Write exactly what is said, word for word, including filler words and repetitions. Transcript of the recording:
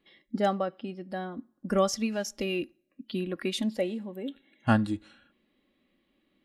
ਜਾਂ ਬਾਕੀ ਜਿੱਦਾਂ ਗਰੋਸਰੀ ਵਾਸਤੇ ਕੀ ਲੋਕੇਸ਼ਨ ਸਹੀ ਹੋਵੇ। ਹਾਂਜੀ